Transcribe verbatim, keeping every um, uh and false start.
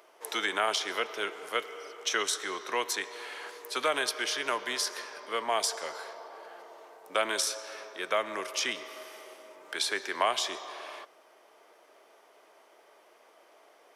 Tudi naši vrte, vrtčevski otroci so danes prišli na obisk v maskah. Danes je dan norčij. Pri sveti maši